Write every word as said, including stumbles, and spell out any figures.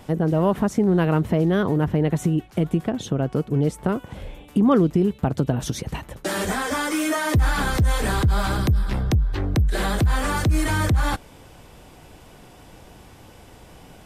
Eh, tant de bo facin una gran feina, una feina que sigui ètica, sobretot honesta, i molt útil per tota la societat.